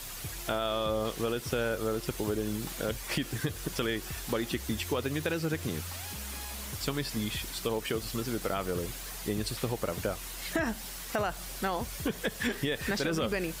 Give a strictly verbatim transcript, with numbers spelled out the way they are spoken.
Uh, velice, velice povedený uh, chyt, celý balíček klíčku. A teď mi, Terezo, řekni, co myslíš z toho všeho, co jsme si vyprávěli? Je něco z toho pravda? Hele, no. Je, naše Terezo, oblíbený.